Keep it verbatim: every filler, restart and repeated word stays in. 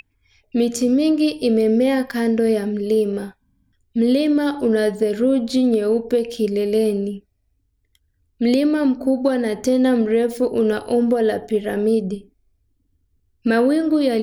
Miti mingi imemea kando ya mlima. Mlima una theluji nyeupe kileleni. Mlima mkubwa na tena mrefu una umbo la piramidi. Mawingu ya